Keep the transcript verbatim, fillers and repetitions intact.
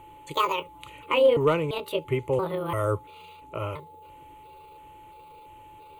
together. Are you running into people who are uh,